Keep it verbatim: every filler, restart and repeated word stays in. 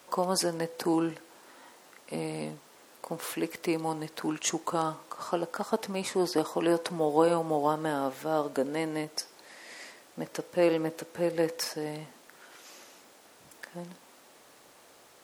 המקום הזה נטול אה, קונפליקטים או נטול תשוקה. ככה לקחת מישהו, זה יכול להיות מורה או מורה מהעבר, גננת, מטפל, מטפלת, אה, כן.